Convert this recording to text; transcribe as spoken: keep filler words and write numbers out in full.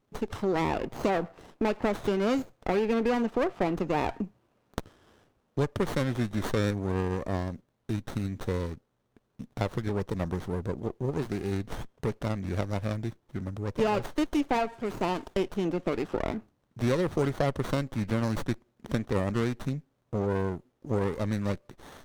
to cloud. So my question is, are you going to be on the forefront of that? What percentage did you say were um, eighteen to, I forget what the numbers were, but what, what was the age breakdown? Do you have that handy? Do you remember what that yeah, was? Yeah, it's fifty-five percent eighteen to thirty-four. The other forty-five percent, do you generally speak, think they're under eighteen? Or, or I mean, like,